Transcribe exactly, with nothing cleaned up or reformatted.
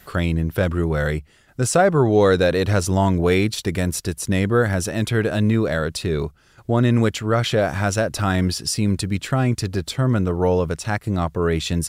Crane in February. The cyber war that it has long waged against its neighbor has entered a new era too, one in which Russia has at times seemed to be trying to determine the role of its hacking operations